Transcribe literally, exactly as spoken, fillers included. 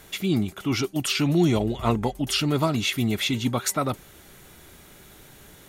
Świń, którzy utrzymują albo utrzymywali świnie w siedzibach stada